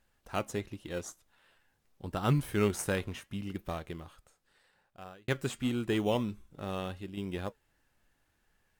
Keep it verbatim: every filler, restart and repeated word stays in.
tatsächlich erst unter Anführungszeichen spielbar gemacht. Äh, ich habe das Spiel Day One äh, hier liegen gehabt.